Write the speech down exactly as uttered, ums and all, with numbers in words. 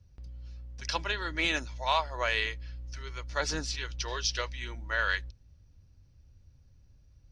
The company remained in Hua, Hawaii through the presidency of George W. Merritt.